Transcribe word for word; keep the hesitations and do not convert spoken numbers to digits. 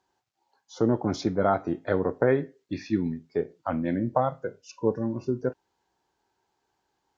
Sono considerati "europei" i fiumi che, almeno in parte, scorrono sul territorio.